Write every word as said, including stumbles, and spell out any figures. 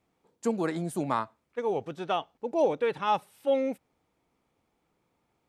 中国的因素吗？这个我不知道，不过我对他封